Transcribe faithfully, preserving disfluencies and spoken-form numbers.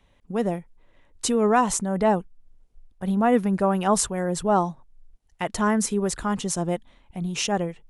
Whither? To Arras, no doubt. But he might have been going elsewhere as well. At times he was conscious of it, and he shuddered.